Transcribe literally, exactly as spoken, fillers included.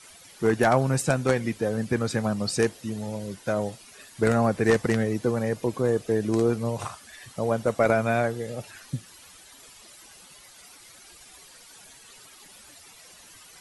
Pero ya uno estando en literalmente, no sé, mano, séptimo, octavo, ver una materia de primerito con ese poco de peludos, no, no aguanta para nada, weón.